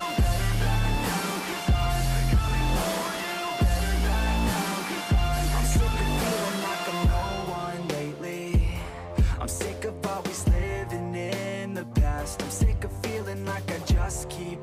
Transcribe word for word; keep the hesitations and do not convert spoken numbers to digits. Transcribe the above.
I'm sick of feeling like I'm no one lately. I'm sick of always living in the past. I'm sick of feeling like I just keep